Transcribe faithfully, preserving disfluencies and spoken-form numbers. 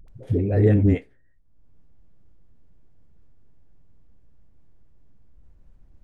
في الايام دي.